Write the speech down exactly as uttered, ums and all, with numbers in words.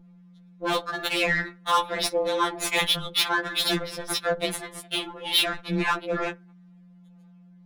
Welcome Air offers non-scheduled charter services for business and leisure in Europe.